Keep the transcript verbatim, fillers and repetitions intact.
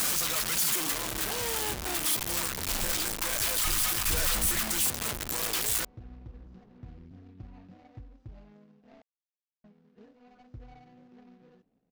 Cause I got bitches galore.